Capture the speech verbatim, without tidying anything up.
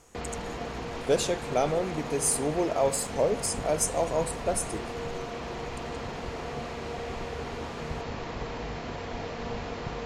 Wäscheklammern gibt es sowohl aus Holz als auch aus Plastik.